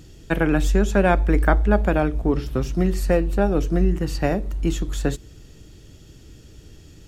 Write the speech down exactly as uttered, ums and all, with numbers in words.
La relació serà aplicable per al curs dos mil setze dos mil disset i successivament.